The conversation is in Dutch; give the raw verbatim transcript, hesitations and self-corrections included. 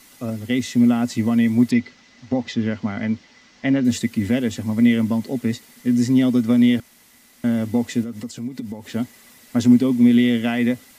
uh, race simulatie, wanneer moet ik boksen, zeg maar. En, en net een stukje verder, zeg maar, wanneer een band op is. Het is niet altijd wanneer uh, boksen dat, dat ze moeten boksen. Maar ze moeten ook meer leren rijden